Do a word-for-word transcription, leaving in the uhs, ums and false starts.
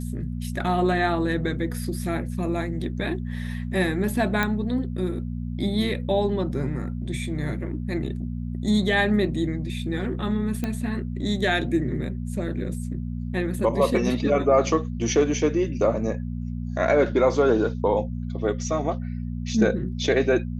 İşte ağlaya ağlaya bebek susar falan gibi. Ee, mesela ben bunun e, iyi olmadığını düşünüyorum. Hani iyi gelmediğini düşünüyorum. Ama mesela sen iyi geldiğini mi söylüyorsun? Yani mesela Valla düşe düşe benimkiler mi? daha çok düşe düşe değil de hani, yani evet biraz öyleydi babam kafa yapısı ama Hı işte hı. şeyde